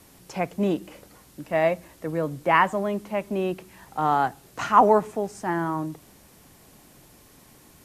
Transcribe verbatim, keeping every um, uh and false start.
technique, okay? The real dazzling technique, uh, powerful sound.